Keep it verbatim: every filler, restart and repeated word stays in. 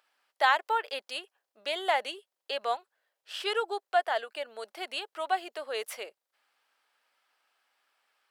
তারপর এটি বেল্লারি এবং সিরুগুপ্পা তালুকের মধ্যে দিয়ে প্রবাহিত হয়েছে।